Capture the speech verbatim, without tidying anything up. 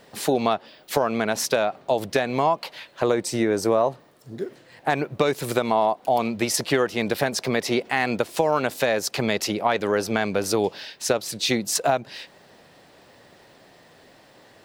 former Foreign Minister of Denmark. Hello to you as well. Good. And both of them are on the Security and Defence Committee and the Foreign Affairs Committee, either as members or substitutes. Um,